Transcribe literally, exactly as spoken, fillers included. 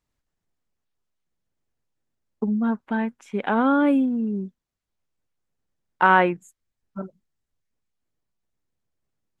Um mapache. Ay. Ay.